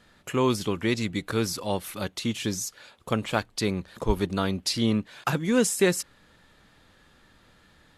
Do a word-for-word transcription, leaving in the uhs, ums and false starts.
closed already because of uh, teachers contracting COVID nineteen. Have you assessed